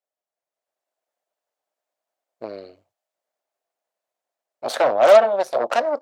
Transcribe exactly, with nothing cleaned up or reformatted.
うん。ま、しかも我々も別にお金を